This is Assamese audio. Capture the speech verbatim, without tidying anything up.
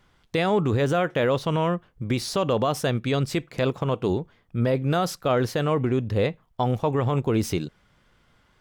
তেওঁ দুহেজাৰ তেৰ চনৰ বিশ্ব দবা চেম্পিয়নশ্বিপ খেলখনতো মেগনাছ কাৰ্লচেনৰ বিৰুদ্ধে অংশগ্ৰহণ কৰিছিল।